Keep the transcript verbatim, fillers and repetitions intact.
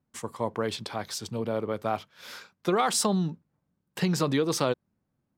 for corporation tax. There's no doubt about that. There are some things on the other side.